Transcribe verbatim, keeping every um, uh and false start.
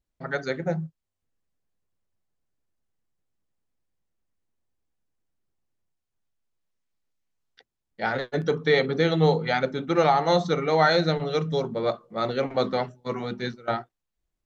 حاجات زي كده. يعني انتوا بت- بتغنوا، يعني بتدوا له العناصر اللي هو عايزها من غير تربة بقى، من غير ما تحفر وتزرع.